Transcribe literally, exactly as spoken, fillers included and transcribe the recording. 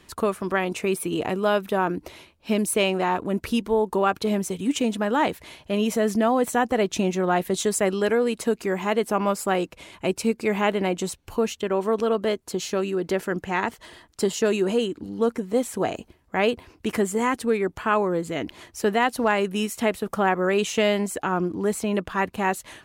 It's a quote from Brian Tracy. I loved um, him saying that when people go up to him and said, you changed my life. And he says, no, it's not that I changed your life. It's just I literally took your head. It's almost like I took your head and I just pushed it over a little bit to show you a different path, to show you, hey, look this way. Right? Because that's where your power is in. So that's why these types of collaborations, um, listening to podcasts,